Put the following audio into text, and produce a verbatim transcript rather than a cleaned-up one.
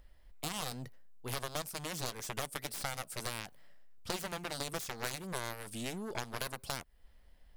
And we have a monthly newsletter, so don't forget to sign up for that. Please remember to leave us a rating or a review on whatever platform.